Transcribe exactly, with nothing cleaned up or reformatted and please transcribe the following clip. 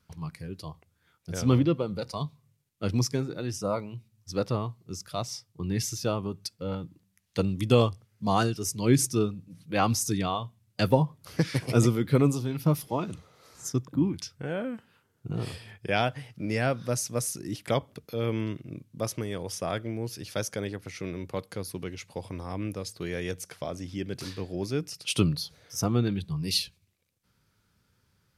auch mal kälter. Jetzt ja. sind wir wieder beim Wetter. Ich muss ganz ehrlich sagen, das Wetter ist krass. Und nächstes Jahr wird äh, dann wieder mal das neueste, wärmste Jahr ever. Also wir können uns auf jeden Fall freuen. Es wird gut. Ja. Ja, ja, ja was, was ich glaube, ähm, was man ja auch sagen muss, ich weiß gar nicht, ob wir schon im Podcast darüber gesprochen haben, dass du ja jetzt quasi hier mit im Büro sitzt. Stimmt, das haben wir nämlich noch nicht.